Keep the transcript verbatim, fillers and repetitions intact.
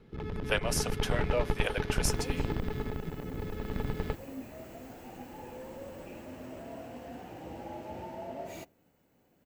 They must have turned off the electricity.